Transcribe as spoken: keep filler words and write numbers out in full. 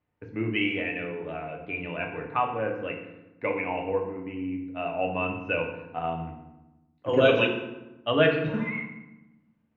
this movie, and I know uh, Daniel F. Word Cobwebs like going all horror movie uh, all month. So um, because of like allegedly.